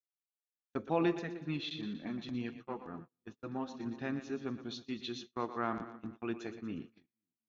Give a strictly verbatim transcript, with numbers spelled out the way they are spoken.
The Polytechnician Engineer Program is the most intensive and prestigious program in Polytechnique.